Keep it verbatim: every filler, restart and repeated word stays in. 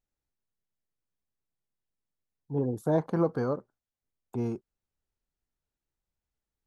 Mira, ¿y sabes qué es lo peor? Que